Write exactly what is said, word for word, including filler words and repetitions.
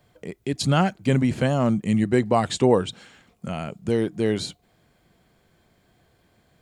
it's not going to be found in your big box stores. Uh, there, there's